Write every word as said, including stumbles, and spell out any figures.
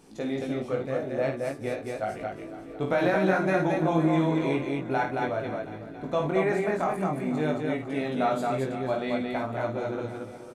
चलिए शुरू करते हैं, लेट्स गेट स्टार्टेड। तो पहले हम जानते हैं GoPro Hero eight eight black के बारे में। तो कंपनी ने इसमें काफी फीचर अपडेट किए लास्ट ईयर वाले कैमरा